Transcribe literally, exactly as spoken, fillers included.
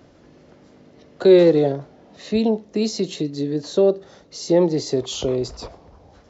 керри фильм тысяча девятьсот семьдесят шесть